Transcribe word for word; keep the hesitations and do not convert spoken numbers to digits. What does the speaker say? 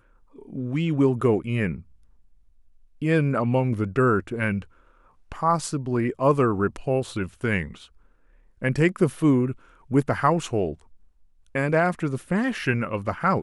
we will go in, in among the dirt and possibly other repulsive things, and take the food with the household, and after the fashion of the house.